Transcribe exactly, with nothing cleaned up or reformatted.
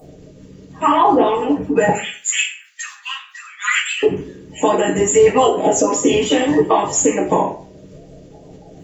How long will it take to walk to Rye Hill for the Disabled Association of Singapore?